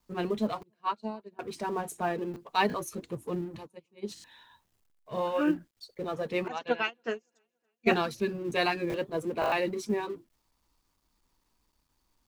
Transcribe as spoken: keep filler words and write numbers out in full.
Meine Mutter hat auch einen Kater, den habe ich damals bei einem Reitaustritt gefunden tatsächlich. Und genau, seitdem war der. Reitest. Ja. Genau, ich bin sehr lange geritten, also mittlerweile nicht mehr.